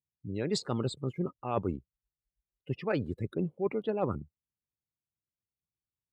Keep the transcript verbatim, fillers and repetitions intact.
میٲنِس کمرس منٛز چھُنہٕ آبٕے۔ تُہۍ چھِوا یِتھے کٔنۍ ہوٹل چلاوان؟